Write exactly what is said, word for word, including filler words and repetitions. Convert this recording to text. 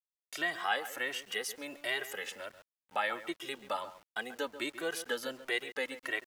इतलें हाय fresh jasmine air freshener, Biotique लिप बाम आनी the bakers dozen peri peri crackers